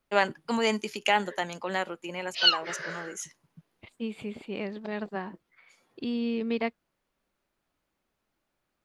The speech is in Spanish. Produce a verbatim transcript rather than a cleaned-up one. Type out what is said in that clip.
Se van como identificando también con la rutina y las palabras que uno dice. Sí, sí, sí, es verdad. Y mira